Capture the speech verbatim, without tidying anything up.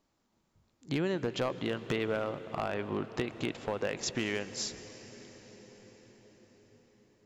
Even if the job didn't pay well, I would take it for the experience.